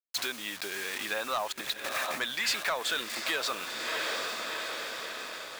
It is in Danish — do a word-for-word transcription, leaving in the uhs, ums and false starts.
den i et, i et andet afsnit. Men leasingkarusellen fungerer sådan.